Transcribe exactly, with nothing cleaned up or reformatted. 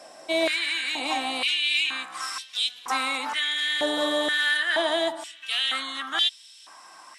Gitti de gelme.